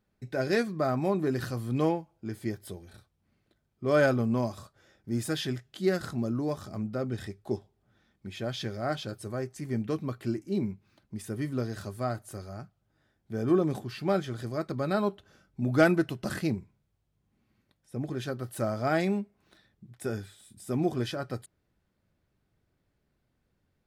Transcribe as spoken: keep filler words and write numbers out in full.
התערב בהמון ולכוונו לפי הצורך. לא היה לו נוח, ועיסה של כיח מלוח עמדה בחיקו, משעה שראה שהצבא הציב עמדות מקלעים מסביב לרחבה הצרה, והלול המחושמל של חברת הבננות מוגן בתותחים. סמוך לשעת הצהריים, סמוך לשעת הצהריים,